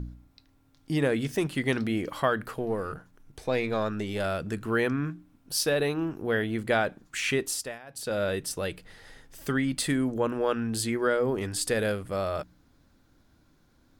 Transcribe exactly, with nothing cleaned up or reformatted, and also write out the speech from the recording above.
you know, you think you're going to be hardcore playing on the uh, the Grim setting where you've got shit stats. Uh, it's like three two one one zero instead of uh,